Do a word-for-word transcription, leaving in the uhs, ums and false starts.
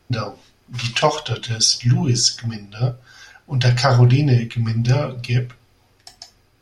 Die Tochter des Louis Gminder und der Caroline Gminder, geb.